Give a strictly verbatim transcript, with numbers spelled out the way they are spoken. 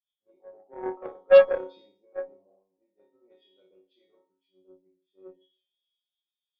ni ubugoboka bw'abacitse impunzi yaduhesheje agaciro dushinga bw'ikirere